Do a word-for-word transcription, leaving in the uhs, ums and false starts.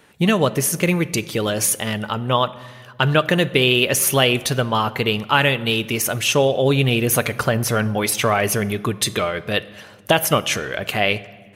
You know what? This is getting ridiculous, and I'm not I'm not going to be a slave to the marketing. I don't need this. I'm sure all you need is like a cleanser and moisturizer and you're good to go, but that's not true, okay?